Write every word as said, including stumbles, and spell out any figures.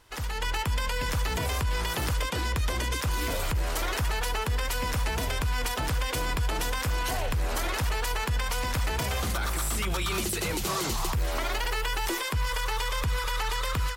I can see where you need to improve.